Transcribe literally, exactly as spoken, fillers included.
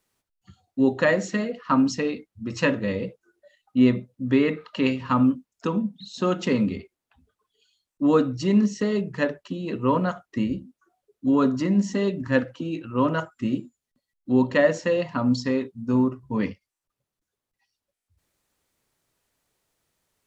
वो कैसे हमसे बिछड़ गए, ये बैठ के हम तुम सोचेंगे। वो जिनसे घर की रौनक थी, वो जिनसे घर की रौनक थी, वो कैसे हमसे दूर हुए।